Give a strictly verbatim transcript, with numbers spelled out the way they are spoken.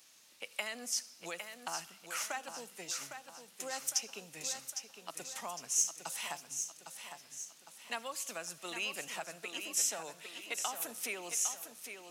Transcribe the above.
It ends with it ends an incredible with vision, incredible breathtaking vision, breathtaking of the promise of, the of heaven. Of heaven. Now, most of us believe in heaven, but even so, it often feels